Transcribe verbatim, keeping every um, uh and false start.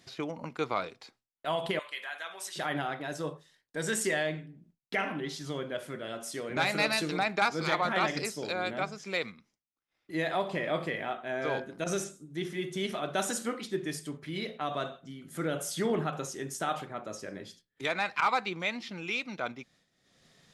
und Gewalt. Okay, okay, da, da muss ich einhaken. Also, das ist ja gar nicht so in der Föderation. In nein, der Föderation nein, nein, nein, das, ja aber das gezwungen, ist, äh, ne? das ist Lem. Ja, okay, okay, ja, äh, so. Das ist definitiv, das ist wirklich eine Dystopie, aber die Föderation hat das, in Star Trek hat das ja nicht. Ja, nein, aber die Menschen leben dann, die